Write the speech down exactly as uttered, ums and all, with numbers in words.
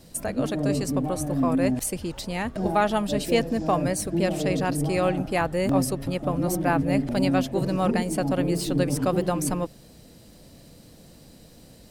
Z tego, że ktoś jest po prostu chory psychicznie. Uważam, że świetny pomysł pierwszej żarskiej olimpiady osób niepełnosprawnych, ponieważ głównym organizatorem jest Środowiskowy Dom Samopomocy.